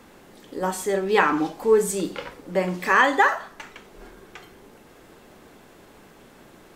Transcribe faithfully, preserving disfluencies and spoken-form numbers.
La serviamo così, ben calda.